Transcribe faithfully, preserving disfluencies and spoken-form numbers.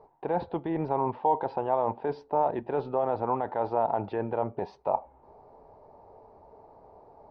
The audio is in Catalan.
Tres tupins en un foc assenyalen festa i tres dones en una casa engendren pesta.